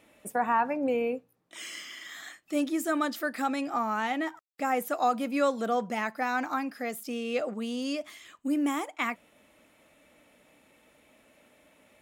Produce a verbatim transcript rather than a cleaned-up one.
Thanks for having me. Thank you so much for coming on. Guys, so I'll give you a little background on Christy. We we met actually